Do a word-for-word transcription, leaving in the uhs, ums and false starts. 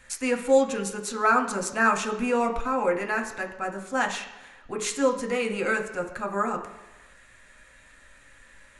The effulgence that surrounds us now shall be o'erpowered in aspect by the flesh, which still today the earth doth cover up.